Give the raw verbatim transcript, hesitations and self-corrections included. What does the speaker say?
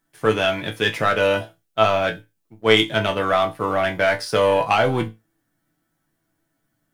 for them if they try to uh, wait another round for running back. So I would